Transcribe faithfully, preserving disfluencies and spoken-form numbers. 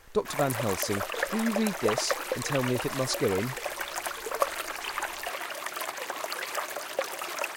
Doctor Van Helsing, will you read this and tell me if it must go in?